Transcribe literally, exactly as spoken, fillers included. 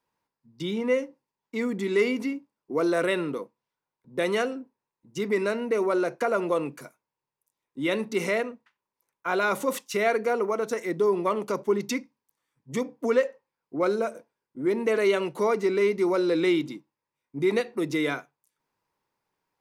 diine, iwdi leydi walla rendo, dañal, jibinande walla kala gonka. yanti hen ala fof cergal waɗata e dow gonka politique, juɓɓule walla wendere yankoje leydi walla leydi ndi neɗɗo jeya.